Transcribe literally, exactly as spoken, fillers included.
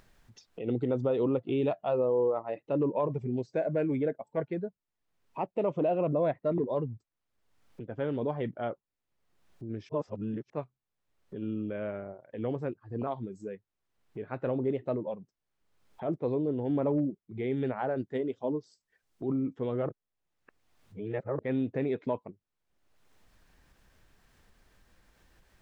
يعني ممكن الناس بقى يقول لك ايه، لا ده هيحتلوا الارض في المستقبل ويجي لك افكار كده. حتى لو في الاغلب لو هيحتلوا الارض، انت فاهم الموضوع هيبقى مش ناقص اللي يفتح ال- اللي هو مثلا هتمنعهم ازاي. يعني حتى لو هم جايين يحتلوا الارض، هل تظن ان هم لو جايين من عالم تاني خالص، قول في مجرة، يعني في مكان تاني اطلاقا،